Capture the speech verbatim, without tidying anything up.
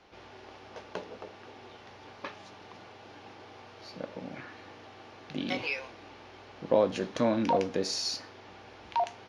So the Menu. raw return of this